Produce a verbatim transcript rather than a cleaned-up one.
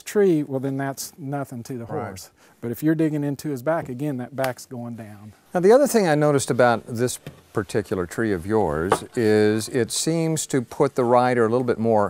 tree, well then that's nothing to the right. horse. But if you're digging into his back, again, that back's going down. Now the other thing I noticed about this particular tree of yours is it seems to put the rider a little bit more